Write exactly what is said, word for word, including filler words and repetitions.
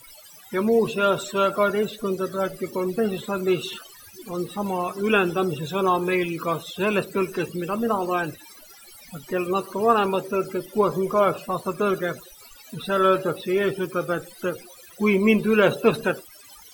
Ja muuseas kaheteistkümnenda peatüki kolmeteises salmis on sama ülendamise sõna meil kas selles tõlkes, mida mina loen, kel natuke vanemad tõlked, kuuekümne kaheksa aasta tõlge, seal öeldakse, Jeesus ütleb, et kui mind üles tõstet,